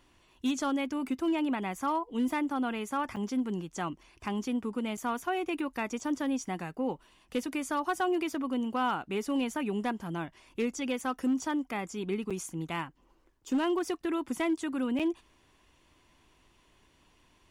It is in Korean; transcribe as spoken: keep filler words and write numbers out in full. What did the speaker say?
이전에도 교통량이 많아서 운산터널에서 당진분기점, 당진부근에서 서해대교까지 천천히 지나가고 계속해서 화성휴게소 부근과 매송에서 용담터널, 일찍에서 금천까지 밀리고 있습니다. 중앙고속도로 부산 쪽으로는